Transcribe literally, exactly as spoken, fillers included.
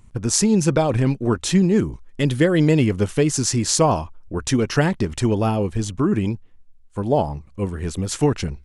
But the scenes about him were too new, and very many of the faces he saw were too attractive to allow of his brooding for long over his misfortune.